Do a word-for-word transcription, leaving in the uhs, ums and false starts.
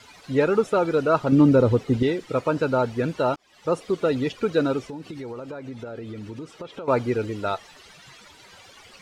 ಎರಡು ಸಾವಿರದ ಹನ್ನೊಂದರ ಹೊತ್ತಿಗೆ ಪ್ರಪಂಚದಾದ್ಯಂತ ಪ್ರಸ್ತುತ ಎಷ್ಟು ಜನರು ಸೋಂಕಿಗೆ ಒಳಗಾಗಿದ್ದಾರೆ ಎಂಬುದು ಸ್ಪಷ್ಟವಾಗಿರಲಿಲ್ಲ.